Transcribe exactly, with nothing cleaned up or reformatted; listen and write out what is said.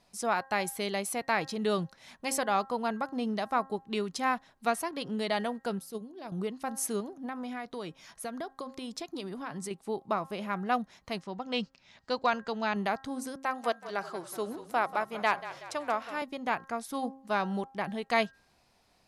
dọa tài xế lái xe tải trên đường. Ngay sau đó, Công an Bắc Ninh đã vào cuộc điều tra và xác định người đàn ông cầm súng là Nguyễn Văn Sướng, năm mươi hai tuổi, giám đốc công ty trách nhiệm hữu hạn dịch vụ bảo vệ Hàm Long, thành phố Bắc Ninh. Cơ quan công an đã thu giữ tang vật là khẩu súng và ba viên đạn, trong đó hai viên đạn cao su và một đạn hơi cay.